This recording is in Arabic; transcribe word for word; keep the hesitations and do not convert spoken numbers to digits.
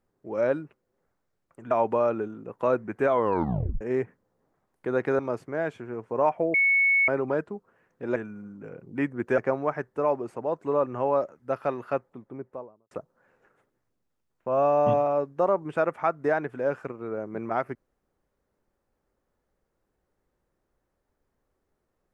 وقال دعوا بقى للقائد بتاعه ايه، كده كده ما سمعش فراحوا ماله ماتوا. الا الليد بتاع كام واحد طلعوا باصابات لولا ان هو دخل خد تلتمية طلقه مثلا. فضرب مش عارف حد يعني في الاخر من معاه في